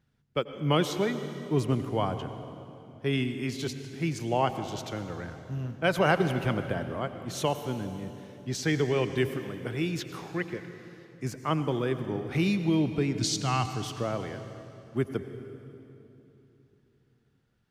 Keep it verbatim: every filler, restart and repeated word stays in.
But mostly, Usman Khawaja. He, he's just, his life has just turned around. Mm. That's what happens when you become a dad, right? You soften and you, you see the world differently. But his cricket is unbelievable. He will be the star for Australia with the